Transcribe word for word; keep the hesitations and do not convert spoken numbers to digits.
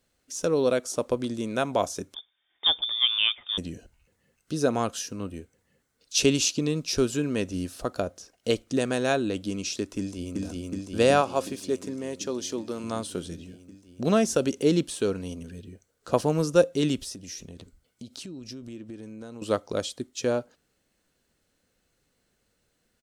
fiziksel olarak sapabildiğinden bahsetti. Diyor. Bize Marx şunu diyor. Çelişkinin çözülmediği fakat eklemelerle genişletildiğinden veya hafifletilmeye çalışıldığından söz ediyor. Buna ise bir elips örneğini veriyor. Kafamızda elipsi düşünelim. İki ucu birbirinden uzaklaştıkça